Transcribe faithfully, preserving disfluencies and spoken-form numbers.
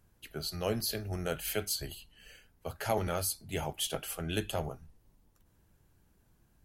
Bis neunzehnhundertvierzig war Kaunas die Hauptstadt von Litauen.